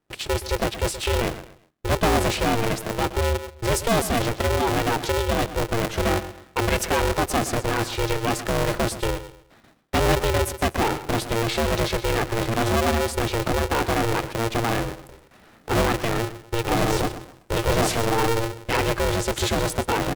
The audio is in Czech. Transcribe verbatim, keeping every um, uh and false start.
Akční stříkačky z Číny. Do toho zašel ministr Baku, zjistilo se, že Krymla hledá přivýdělek úplně všude a britská mutace se z nás šíří bleskovou rychlostí. Tenhle věc pekla prostě nešel vyřešit jinak než rozhovorem s naším komentátorem Martinem Čomarem. Ahoj Martine, díky za díky za slovo. Já děkuji, že jsi přišel za stopáže.